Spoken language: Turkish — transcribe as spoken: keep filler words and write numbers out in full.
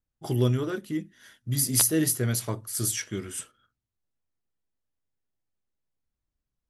kullanıyorlar ki biz ister istemez haksız çıkıyoruz.